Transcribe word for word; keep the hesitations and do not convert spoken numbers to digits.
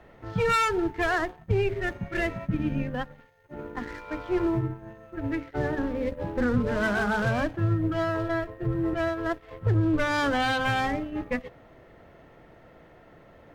Девчонка тихо спросила: ах, почему вздыхает струна? Тумбала, тумбала, тумбала, лайка.